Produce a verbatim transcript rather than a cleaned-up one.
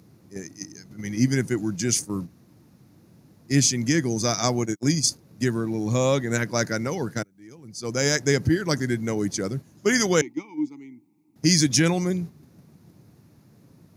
I mean, even if it were just for ish and giggles, I, I would at least give her a little hug and act like I know her kind of deal. And so they they appeared like they didn't know each other. But either way it goes, I mean, he's a gentleman.